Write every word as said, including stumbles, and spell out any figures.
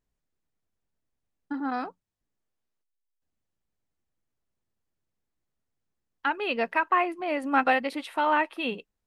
Aham. Amiga, capaz mesmo. Agora deixa eu te falar aqui.